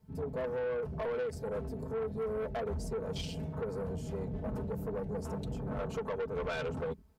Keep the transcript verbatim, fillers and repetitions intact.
Tudunk ahol, ahol észrevettük, hogy elég széles közönség már tudja fogadni ezt, amit csinálunk. Sokan voltak a városban.